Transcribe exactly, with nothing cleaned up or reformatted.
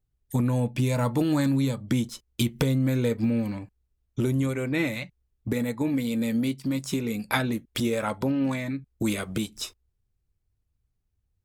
onongo pyera abongwen wi abic i peny me leb munu. Lunyodone bene gumine mic me ciling alip pyera abongwen wi abic.